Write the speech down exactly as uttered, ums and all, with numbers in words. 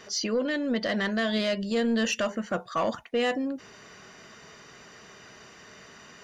Reaktionen, miteinander reagierende Stoffe verbraucht werden.